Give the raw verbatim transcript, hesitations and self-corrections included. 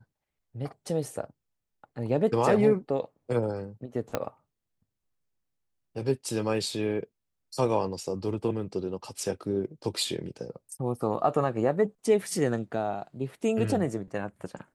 めっちゃ見てた。あのやべっでも、あちはほんあいう、とうん。見てたわ。やべっちで毎週、香川のさ、ドルトムントでの活躍特集みたいな。そうそう。あとなんかやべっち エフシー でなんか、リフティングチャレンうん。ジみたいなのあったじゃん。